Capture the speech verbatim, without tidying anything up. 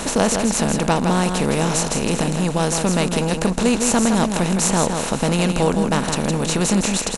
was less concerned about my curiosity than he was for making a complete summing up for himself of any important matter in which he was interested.